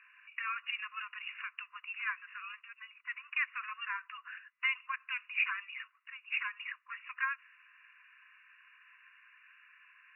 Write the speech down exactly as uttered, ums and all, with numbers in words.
E oggi lavoro per il Fatto Quotidiano, sono una giornalista d'inchiesta, ho lavorato ben quattordici anni su tredici anni su questo caso.